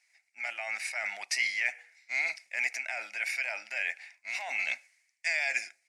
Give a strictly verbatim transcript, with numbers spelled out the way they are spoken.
mellan fem och tio. Mm. En liten äldre förälder. Mm. Han är